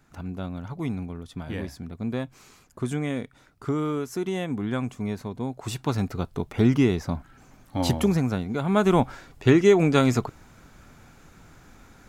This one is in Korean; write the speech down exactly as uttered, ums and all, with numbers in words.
담당을 하고 있는 걸로 지금 알고 예. 있습니다. 근데 그중에 그 쓰리엠 물량 중에서도 구십 퍼센트가 또 벨기에에서 어. 집중 생산이. 그러니까 한마디로 벨기에 공장에서